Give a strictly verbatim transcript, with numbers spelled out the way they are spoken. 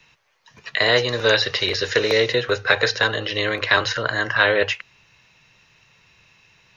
Air University is affiliated with Pakistan Engineering Council and Higher Education.